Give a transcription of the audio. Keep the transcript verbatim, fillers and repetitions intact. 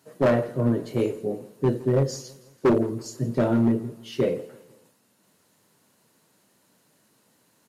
flat on a table. The vest forms a diamond shape.